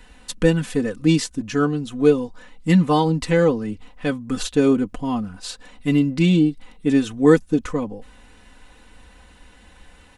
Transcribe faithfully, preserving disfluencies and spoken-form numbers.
This benefit at least the Germans will involuntarily have bestowed upon us, and indeed it is worth the trouble.